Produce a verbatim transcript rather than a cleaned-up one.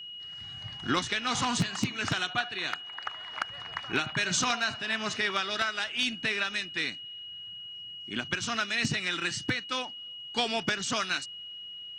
Los que no son sensibles a la patria, las personas tenemos que valorarla íntegramente. Y las personas merecen el respeto como personas.